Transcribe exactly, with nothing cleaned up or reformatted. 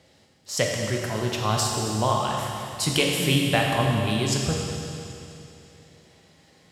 Secondary College High School Live to get feedback on me as a professor.